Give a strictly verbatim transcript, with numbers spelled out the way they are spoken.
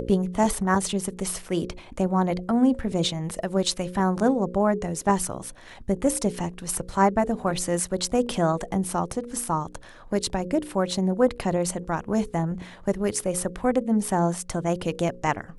Being thus masters of this fleet, they wanted only provisions, of which they found little aboard those vessels, but this defect was supplied by the horses, which they killed and salted with salt, which by good fortune the woodcutters had brought with them, with which they supported themselves till they could get better.